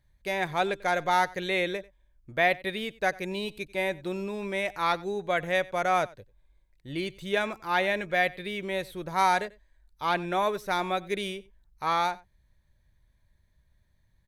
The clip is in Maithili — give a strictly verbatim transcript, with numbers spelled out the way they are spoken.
केँ हल करबाक लेल बैटरी तकनीककेँ दुनूमे आगू बढ़य पड़त, लिथियम आयन बैटरीमे सुधार आ नव सामग्री आ